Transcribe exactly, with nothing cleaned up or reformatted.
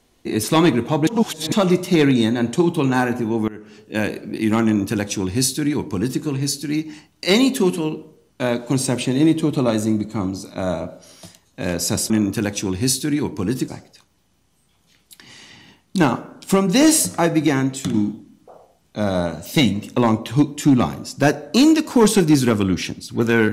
Islamic Republic, totalitarian and total narrative over uh, Iranian intellectual history or political history. Any total uh, conception, any totalizing becomes uh, uh, suspended intellectual history or political act. Now, from this, I began to uh, think along two, two lines, that in the course of these revolutions, whether